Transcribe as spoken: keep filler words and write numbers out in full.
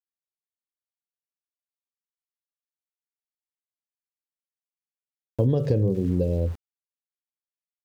هما كانوا ال-